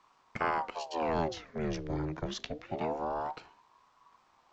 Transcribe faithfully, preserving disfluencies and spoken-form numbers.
Как сделать межбанковский перевод?